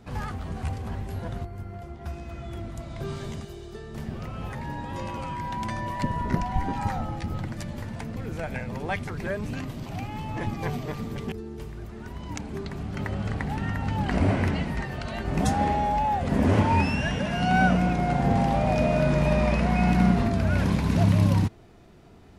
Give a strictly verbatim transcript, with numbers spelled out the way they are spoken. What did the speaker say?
What is that, an electric engine?